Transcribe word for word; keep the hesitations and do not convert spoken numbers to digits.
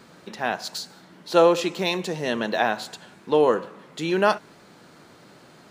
tasks. So she came to him and asked, "Lord, do you not